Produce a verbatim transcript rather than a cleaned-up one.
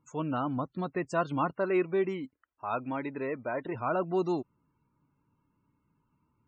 ಫೋನ್ನ ಮತ್ ಮತ್ತೆ ಚಾರ್ಜ್ ಮಾಡ್ತಲೇ ಇರ್ಬೇಡಿ. ಹಾಗ್ ಮಾಡಿದ್ರೆ ಬ್ಯಾಟ್ರಿ ಹಾಳಾಗ್ಬೋದು.